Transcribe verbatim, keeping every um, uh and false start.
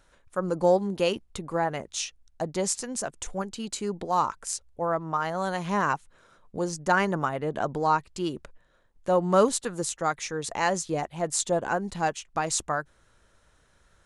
from the Golden Gate to Greenwich, a distance of twenty-two blocks, or a mile and a half, was dynamited a block deep, though most of the structures as yet had stood untouched by spark.